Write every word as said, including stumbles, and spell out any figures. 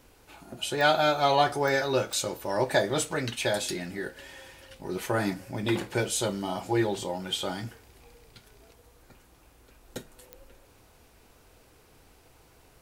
See, I, I, I like the way it looks so far. Okay, let's bring the chassis in here, or the frame. We need to put some uh, wheels on this thing.